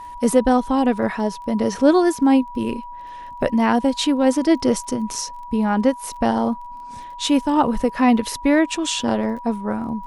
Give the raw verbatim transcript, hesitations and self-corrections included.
Isabel thought of her husband as little as might be, but now that she was at a distance, beyond its spell, she thought with a kind of spiritual shudder of Rome.